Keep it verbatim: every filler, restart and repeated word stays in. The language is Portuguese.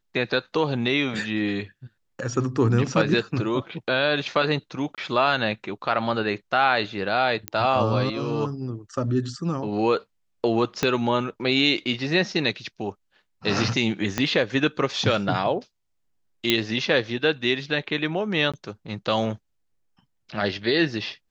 Tem até torneio de, Essa do torneio eu de não sabia, fazer não. truque. É, eles fazem truques lá, né? Que o cara manda deitar, girar e tal. Aí o, Ah, não sabia disso, não. o, o o outro ser humano. E, e dizem assim, né? Que tipo, existem, existe a vida profissional e existe a vida deles naquele momento. Então, às vezes.